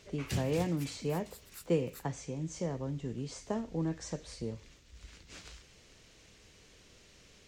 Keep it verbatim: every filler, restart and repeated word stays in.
I que he anunciat té, a ciència de bon jurista, una excepció.